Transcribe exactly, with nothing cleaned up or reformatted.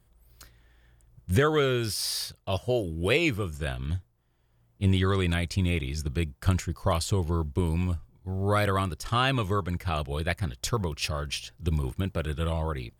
There was a whole wave of them in the early nineteen eighties, the big country crossover boom, right around the time of Urban Cowboy. That kind of turbocharged the movement, but it had already